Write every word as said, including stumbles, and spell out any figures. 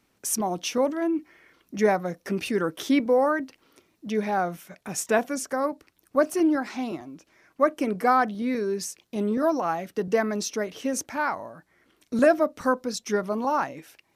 small children? Do you have a computer keyboard? Do you have a stethoscope? What's in your hand? What can God use in your life to demonstrate His power? Live a purpose-driven life.